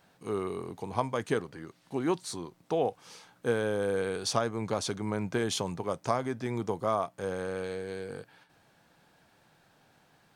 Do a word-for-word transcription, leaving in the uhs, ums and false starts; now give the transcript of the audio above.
この販売経路というこれよっつと、えー、細分化セグメンテーションとかターゲティングとか、えー